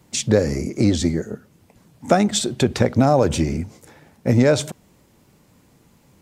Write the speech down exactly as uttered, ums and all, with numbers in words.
each day easier. Thanks to technology, and yes,